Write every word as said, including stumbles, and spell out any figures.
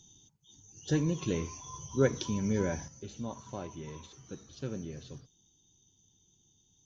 Technically, breaking a mirror is not five years, but seven years old.